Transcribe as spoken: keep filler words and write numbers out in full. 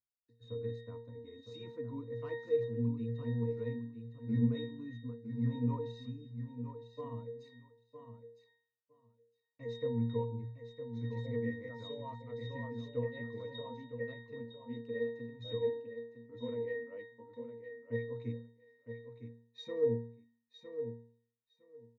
So I'm going to start it again. See if it go. If I press low data mode, right, you might lose my. You will not see. You will not see. But, but it's still recording you. It's still recording. So just to give you a heads up, if it stops recording, reconnecting, reconnecting. So we're going again, right? We're going again, right? Okay, right? Okay. So, so, so.